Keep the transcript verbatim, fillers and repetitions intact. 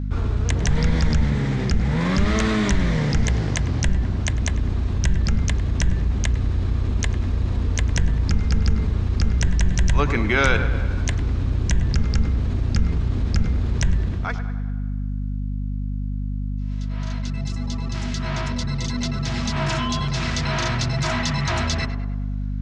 Looking good. I...